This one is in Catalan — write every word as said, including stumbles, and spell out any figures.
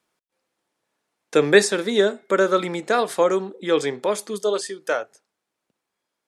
També servia per a delimitar el fòrum i els impostos de la ciutat.